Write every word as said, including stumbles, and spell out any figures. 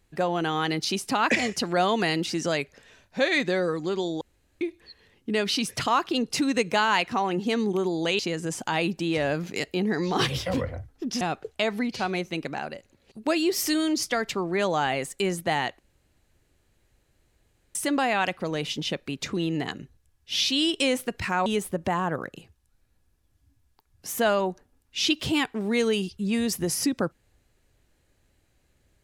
going on, and she's talking to Roman. She's like, hey there, little lady. You know, she's talking to the guy, calling him little lady. She has this idea of in her mind. Every time I think about it. What you soon start to realize is that symbiotic relationship between them. She is the power, he is the battery. So she can't really use the super